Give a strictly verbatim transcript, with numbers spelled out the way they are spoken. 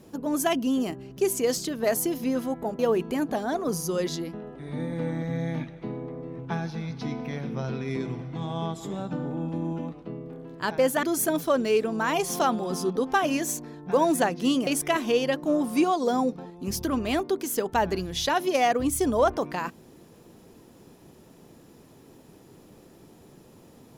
Gonzaguinha, que se estivesse vivo, compria oitenta anos hoje. É, a gente quer valer o nosso amor. Apesar do sanfoneiro mais famoso do país, Gonzaguinha fez carreira com o violão, instrumento que seu padrinho Xavier o ensinou a tocar.